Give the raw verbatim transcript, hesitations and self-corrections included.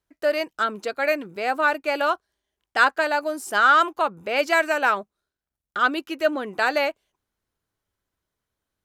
तरेन आमचेकडेन वेव्हार केलो ताका लागून सामको बेजार जालां हांव. आमी कितें म्हणटाले